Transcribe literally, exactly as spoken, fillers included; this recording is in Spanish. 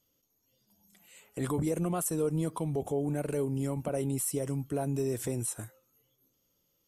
El gobierno macedonio convocó una reunión para iniciar un plan de defensa.